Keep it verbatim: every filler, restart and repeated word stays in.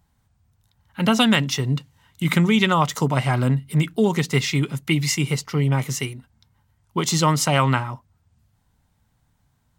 And as I mentioned, you can read an article by Helen in the August issue of B B C History magazine, which is on sale now.